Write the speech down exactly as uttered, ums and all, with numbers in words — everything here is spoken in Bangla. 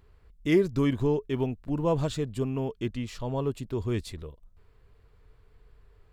এর দৈর্ঘ্য এবং পূর্বাভাসের জন্য এটি সমালোচিত হয়েছিল।